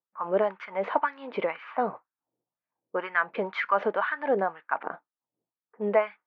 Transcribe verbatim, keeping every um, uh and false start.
건물 한 채는 서방님 주려 했어. 우리 남편 죽어서도 한우로 남을까 봐. 근데